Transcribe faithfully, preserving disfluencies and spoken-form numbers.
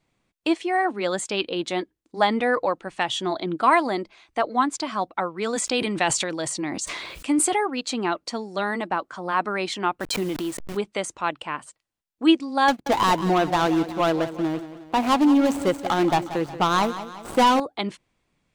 If you're a real estate agent, lender, or professional in Garland that wants to help our real estate investor listeners, consider reaching out to learn about collaboration opportunities with this podcast. We'd love to add more value to our listeners by having you assist our investors buy, sell, and